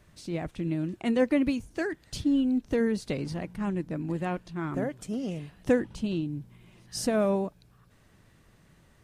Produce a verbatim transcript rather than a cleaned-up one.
Thursday afternoon, and there are going to be thirteen Thursdays. I counted them without Tom. Thirteen. Thirteen. So